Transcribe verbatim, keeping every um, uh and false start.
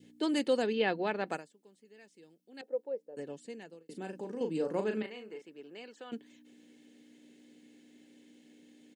donde todavía aguarda para su consideración una propuesta de los senadores Marco Rubio, Robert Menéndez y Bill Nelson